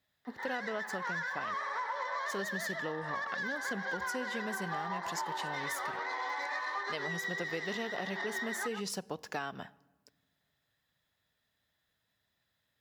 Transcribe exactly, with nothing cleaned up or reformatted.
která byla celkem fajn. Psali jsme si dlouho a měl jsem pocit, že mezi námi přeskočila jiskra. Nemohli jsme to vydržet a řekli jsme si, že se potkáme.